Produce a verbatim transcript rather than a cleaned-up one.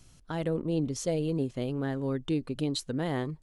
"I don't mean to say anything, my Lord Duke, against the man,